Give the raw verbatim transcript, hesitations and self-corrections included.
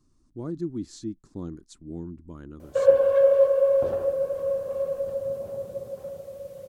Why do we seek climates warmed by another sun?